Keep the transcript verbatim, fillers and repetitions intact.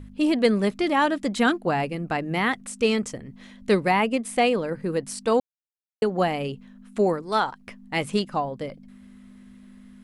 He had been lifted out of the junk wagon by Matt Stanton, the ragged sailor who had stolen away for luck, as he called it.